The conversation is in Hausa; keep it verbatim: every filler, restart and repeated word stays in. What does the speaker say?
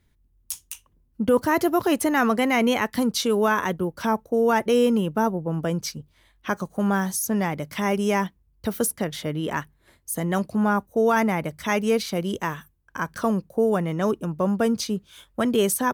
Doka ta bakwai tana magana ne akan cewa a doka kowa ɗaya ne babu bambanci, haka kuma suna da kariya ta fuskar shari'a, sannan kuma kowa na da kariyar shari'a a kan kowane nau'in bambanci wanda ya saɓa